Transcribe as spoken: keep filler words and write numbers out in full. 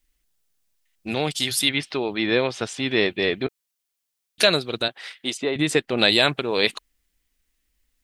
No, es que yo sí he visto videos así de, de, de mexicanos, ¿verdad? Y sí, ahí dice Tonayán, pero es